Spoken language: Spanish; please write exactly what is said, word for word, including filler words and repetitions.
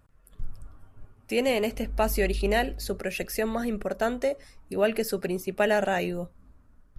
Tiene en este espacio original su proyección más importante igual que su principal arraigo.